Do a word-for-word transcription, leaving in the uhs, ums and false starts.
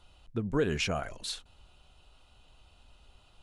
The British Isles.